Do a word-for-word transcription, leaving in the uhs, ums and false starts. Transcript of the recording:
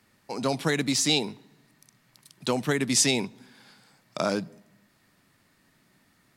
Don't pray to be seen. Don't pray to be seen. Uh,